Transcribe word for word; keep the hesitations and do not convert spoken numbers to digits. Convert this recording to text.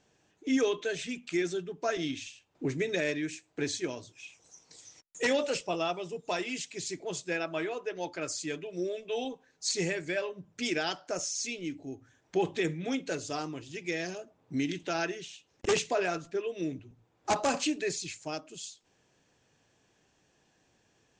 e outras riquezas do país, os minérios preciosos. Em outras palavras, o país que se considera a maior democracia do mundo se revela um pirata cínico por ter muitas armas de guerra militares espalhadas pelo mundo. A partir desses fatos,